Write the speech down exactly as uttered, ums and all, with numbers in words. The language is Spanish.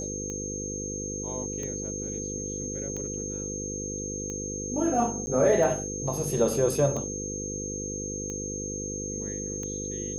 Ok, o sea, tú eres un súper afortunado. Bueno, lo era. No sé si lo sigo siendo. Bueno, sí,